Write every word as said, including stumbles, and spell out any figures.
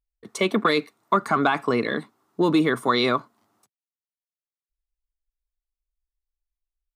take a break, or come back later. We'll be here for you.